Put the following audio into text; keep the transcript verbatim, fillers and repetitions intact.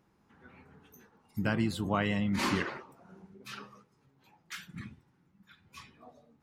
That is why I am here.